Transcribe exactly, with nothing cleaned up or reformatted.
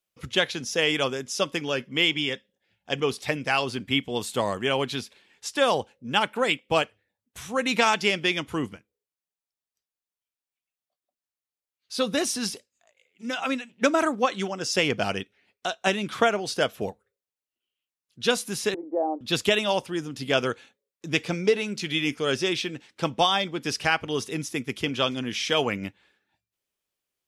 projections say, you know, that it's something like maybe at, at most ten thousand people have starved, you know, which is still not great, but pretty goddamn big improvement. So this is, no, I mean, no matter what you want to say about it, a, an incredible step forward. Just the sitting down, just getting all three of them together, the committing to denuclearization combined with this capitalist instinct that Kim Jong-un is showing,